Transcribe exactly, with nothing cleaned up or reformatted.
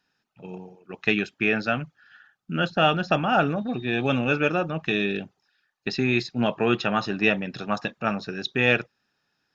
o lo que ellos piensan, no está, no está mal, ¿no? Porque, bueno, es verdad, ¿no? Que, que sí uno aprovecha más el día mientras más temprano se despierta